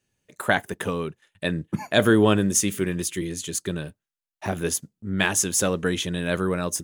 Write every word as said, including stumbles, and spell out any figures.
crack the code, and everyone in the seafood industry is just gonna have this massive celebration, and everyone else